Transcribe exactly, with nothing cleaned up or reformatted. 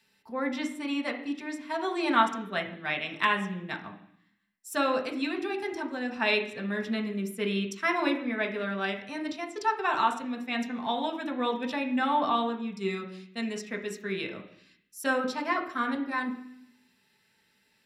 gorgeous city that features heavily in Austen's life and writing, as you know. So if you enjoy contemplative hikes, immersion in a new city, time away from your regular life, and the chance to talk about Austen with fans from all over the world, which I know all of you do, then this trip is for you. So check out Common Ground